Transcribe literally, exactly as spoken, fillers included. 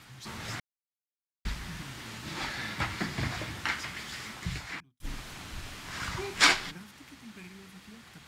Γράφτηκε την περίοδο χίλια οκτακόσια